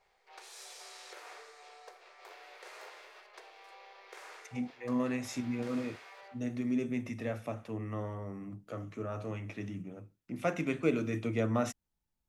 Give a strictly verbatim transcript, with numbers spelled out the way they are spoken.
Simeone, Simeone nel duemilaventitré ha fatto un, un campionato incredibile. Infatti per quello ho detto che al massimo